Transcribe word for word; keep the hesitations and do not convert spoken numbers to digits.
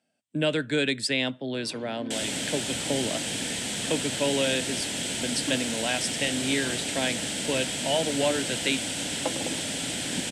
Another good example is around like Coca-Cola. Coca-Cola has been spending the last ten years trying to put all the water that they